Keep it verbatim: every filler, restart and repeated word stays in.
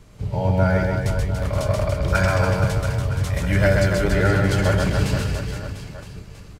all night, uh, loud, and you had to really earn these stripes.